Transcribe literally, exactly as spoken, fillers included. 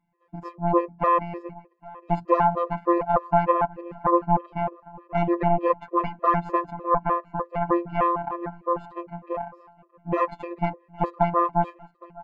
Next, you can